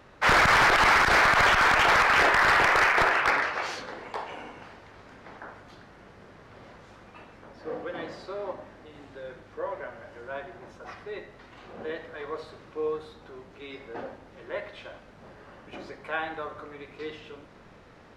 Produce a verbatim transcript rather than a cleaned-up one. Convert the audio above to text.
So when I saw in the program arriving in Saas-Fee that I was supposed to give a, a lecture, which is a kind of communication